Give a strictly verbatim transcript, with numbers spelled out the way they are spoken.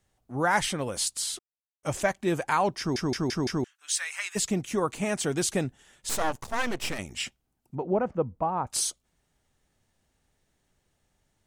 rationalists, effective altruists who say, hey, this can cure cancer, this can solve climate change. But what if the bots